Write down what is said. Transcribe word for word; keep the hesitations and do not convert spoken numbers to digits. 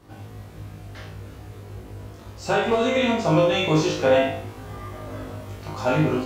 psychologically हम समझने की कोशिश करें तो खाली